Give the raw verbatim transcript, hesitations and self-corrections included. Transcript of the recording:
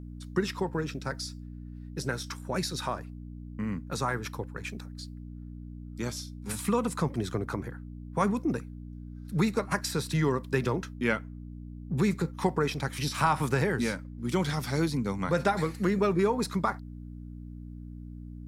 So British corporation tax is now twice as high mm. as Irish corporation tax. Yes. A flood of companies going to come here. Why wouldn't they? We've got access to Europe, they don't. Yeah. We've got corporation tax, which is half of theirs. Yeah. We don't have housing though, Mac. But that will, we, well, we always come back